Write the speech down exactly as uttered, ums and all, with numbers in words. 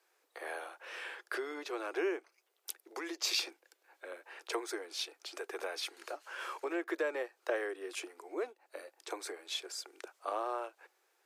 야, 그 전화를 물리치신 정소연 씨 진짜 대단하십니다. 오늘 그단의 다이어리의 주인공은 정소연 씨였습니다. 아,